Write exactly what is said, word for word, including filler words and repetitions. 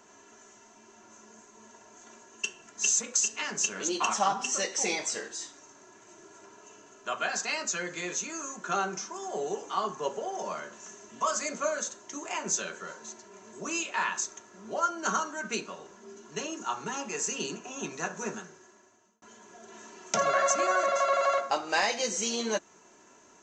Six answers. We need the top six answers. The best answer gives you control of the board. Buzz in first to answer first. We asked one hundred people. Name a magazine aimed at women. Let's hear it. A magazine that